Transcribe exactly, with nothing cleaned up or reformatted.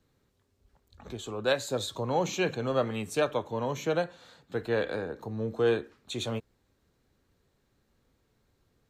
che solo Dessers conosce, che noi abbiamo iniziato a conoscere, perché eh, comunque ci siamo